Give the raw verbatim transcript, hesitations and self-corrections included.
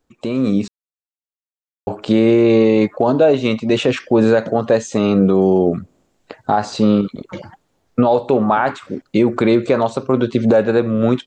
Tem isso, porque quando a gente deixa as coisas acontecendo assim no automático, eu creio que a nossa produtividade ela é muito